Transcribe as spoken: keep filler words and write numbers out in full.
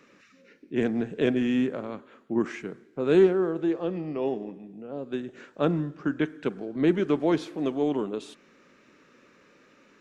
in any uh, worship. They are the unknown, uh, the unpredictable, maybe the voice from the wilderness.